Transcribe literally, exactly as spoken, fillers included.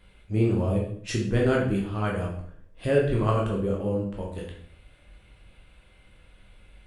Meanwhile, should Bernard be hard up, help him out of your own pocket.